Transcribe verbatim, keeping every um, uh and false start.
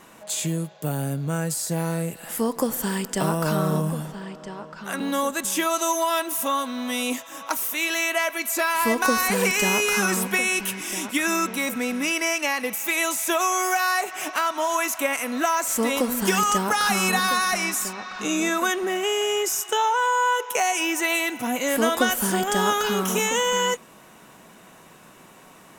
You by my side. Vocalfy dot com. Oh, I know that you're the one for me. I feel it every time Vocalfy. I hear you speak. You give me meaning and it feels so right. I'm always getting lost Vocalfy. in your bright eyes. You and me stargazing, biting on my tongue.